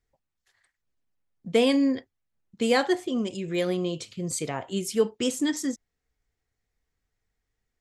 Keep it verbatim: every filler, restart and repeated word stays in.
Then the other thing that you really need to consider is your business's